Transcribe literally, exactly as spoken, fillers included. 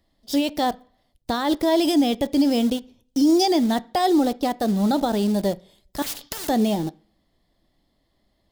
രാഷ്ട്രീയക്കാർ താൽക്കാലിക നേട്ടത്തിനു വേണ്ടി ഇങ്ങനെ നട്ടാൽ മുളയ്ക്കാത്ത നുണ പറയുന്നത് കഷ്ടം തന്നെയാണ്.